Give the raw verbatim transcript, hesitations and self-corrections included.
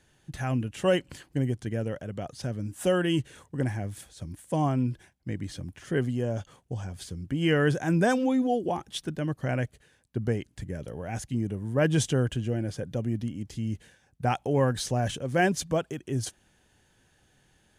Town Detroit. We're going to get together at about seven thirty. We're going to have some fun, maybe some trivia. We'll have some beers, and then we will watch the Democratic debate together. We're asking you to register to join us at W D E T dot org slash events, but it is